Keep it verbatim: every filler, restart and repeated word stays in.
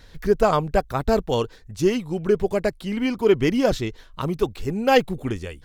বিক্রেতা আমটা কাটার পর যেই গুবড়ে পোকাটা কিলবিল করে বেরিয়ে আসে, আমি তো ঘেন্নায় কুঁকড়ে যাই।